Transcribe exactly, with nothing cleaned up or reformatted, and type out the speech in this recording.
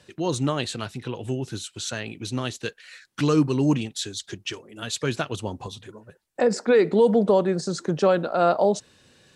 it was nice, and I think a lot of authors were saying it was nice that global audiences could join. I suppose that was one positive of it. It's great. Global audiences could join. Uh, also,